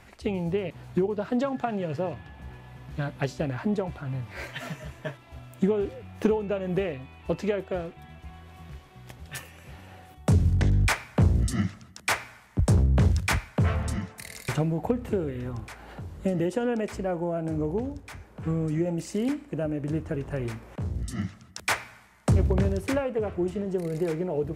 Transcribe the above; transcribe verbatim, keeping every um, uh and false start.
특징인데 요것도 한정판이어서 아시잖아요. 한정판은 이거 들어온다는데 어떻게 할까? 전부 콜트예요. 내셔널 매치라고 하는 거고 그 유엠씨, 그 다음에 밀리터리 타임. 보면은 슬라이드가 보이시는지 모르는데 여기는 어둡고